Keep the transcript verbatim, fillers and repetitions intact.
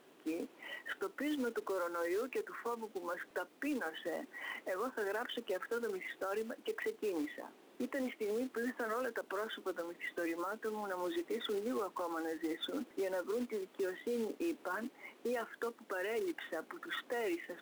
στο πείσμα του κορονοϊού και του φόβου που μας ταπείνωσε, εγώ θα γράψω και αυτό το μυθιστόρημα και ξεκίνησα. Ήταν η στιγμή που ήρθαν όλα τα πρόσωπα των μυθιστορημάτων μου να μου ζητήσουν λίγο ακόμα να ζήσουν για να βρουν τη δικαιοσύνη, είπαν, ή αυτό που παρέλειψα, που τους στέρισα